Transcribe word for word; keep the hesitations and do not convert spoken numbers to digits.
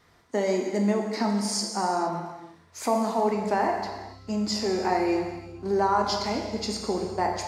The, the milk comes um, from the holding vat into a large tank, which is called a batch